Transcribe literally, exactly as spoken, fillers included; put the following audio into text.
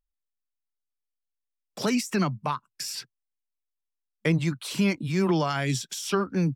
placed in a box and you can't utilize certain